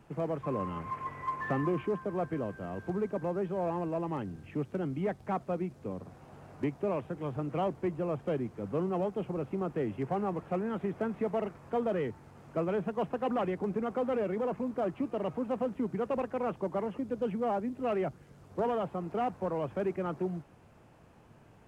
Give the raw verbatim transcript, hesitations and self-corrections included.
Fa Barcelona. S'endú Schuster la pilota. El públic aplaudeix l'alemany. Schuster envia cap a Víctor. Víctor, al cercle central, petja l'esfèrica. Dona una volta sobre si mateix i fa una excel·lent assistència per Calderé. Calderé s'acosta cap l'àrea, continua Calderé, arriba a la frontal, xuta, refús defensiu, pilota per Carrasco. Carrasco intenta jugar a dintre l'àrea. Prova de centrar, però l'esfèrica ha anat un